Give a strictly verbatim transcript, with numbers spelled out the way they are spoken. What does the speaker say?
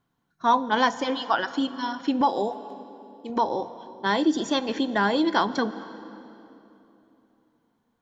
Không, nó là series gọi là phim ờ, phim bộ. Phim bộ. Đấy thì chị xem cái phim đấy với cả ông chồng